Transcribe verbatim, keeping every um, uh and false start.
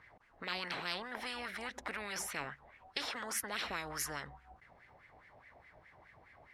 Mein Heimweh wird größer. Ich muss nach Hause.